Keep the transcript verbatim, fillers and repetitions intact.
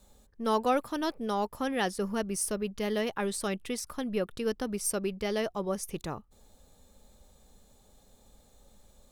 নগৰখনত নখন ৰাজহুৱা বিশ্ববিদ্যালয় আৰু ছয়ত্ৰিছখন ব্যক্তিগত বিশ্ববিদ্যালয় অৱস্থিত।